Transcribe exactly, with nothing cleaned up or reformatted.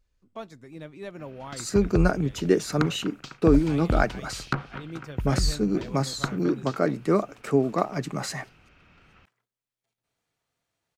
すぐな道で寂しいというのがあります。まっすぐまっすぐばかりでは今日がありません。